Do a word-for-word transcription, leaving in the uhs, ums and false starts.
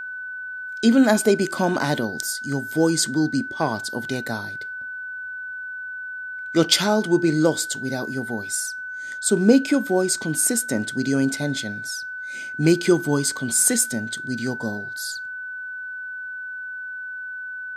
Even as they become adults, your voice will be part of their guide. Your child will be lost without your voice. So make your voice consistent with your intentions. Make your voice consistent with your goals.